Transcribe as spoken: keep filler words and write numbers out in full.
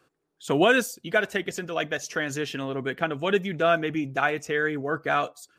So what is, you got to take us into like this transition a little bit, kind of what have you done, maybe dietary workouts,